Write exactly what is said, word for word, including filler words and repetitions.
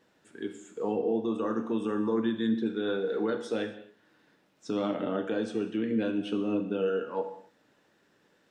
if all, all those articles are loaded into the website. So our, our guys who are doing that, inshaAllah, they're all